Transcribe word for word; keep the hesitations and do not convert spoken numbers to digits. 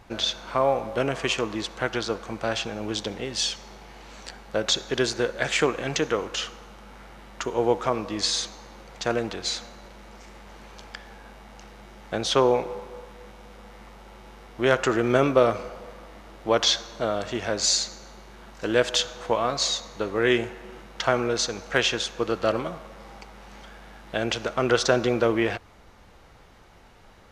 and how beneficial this practice of compassion and wisdom is. That it is the actual antidote to overcome these challenges. And so we have to remember what uh, he has left for us, the very timeless and precious Buddha Dharma, and the understanding that we have